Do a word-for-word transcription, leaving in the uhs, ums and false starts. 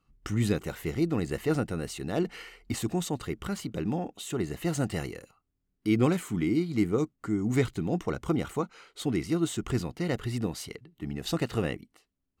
plus interférer dans les affaires internationales et se concentrer principalement sur les affaires intérieures. Et dans la foulée, il évoque ouvertement pour la première fois son désir de se présenter à la présidentielle de mille neuf cent quatre-vingt-huit.